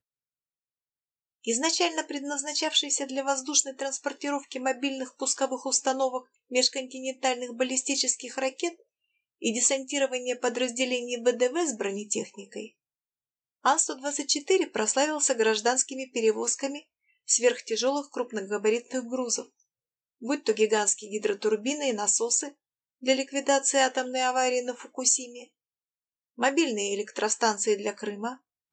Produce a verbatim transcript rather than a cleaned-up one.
изначально предназначавшийся для воздушной транспортировки мобильных пусковых установок межконтинентальных баллистических ракет и десантирования подразделений ВДВ с бронетехникой, Ан сто двадцать четыре прославился гражданскими перевозками сверхтяжелых крупногабаритных грузов, будь то гигантские гидротурбины и насосы для ликвидации атомной аварии на Фукусиме, мобильные электростанции для Крыма,